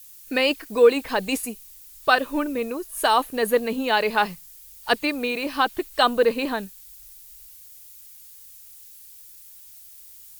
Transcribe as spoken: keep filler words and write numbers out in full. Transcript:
ਮੈਂ ਇੱਕ ਗੋਲੀ ਖਾਧੀ ਸੀ ਪਰ ਹੁਣ ਮੈਨੂੰ ਸਾਫ਼ ਨਜ਼ਰ ਨਹੀਂ ਆ ਰਿਹਾ ਹੈ ਅਤੇ ਮੇਰੇ ਹੱਥ ਕੰਬ ਰਹੇ ਹਨ।